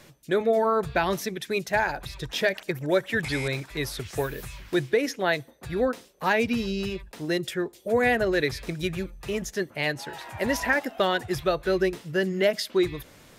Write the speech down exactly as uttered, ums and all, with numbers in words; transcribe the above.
No more bouncing between tabs to check if what you're doing is supported. With Baseline, your I D E, linter, or analytics can give you instant answers. And this hackathon is about building the next wave of